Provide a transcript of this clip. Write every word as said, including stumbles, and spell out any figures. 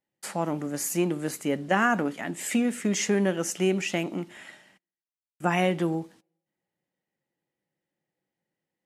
Herausforderung. Du wirst sehen, du wirst dir dadurch ein viel, viel schöneres Leben schenken, weil du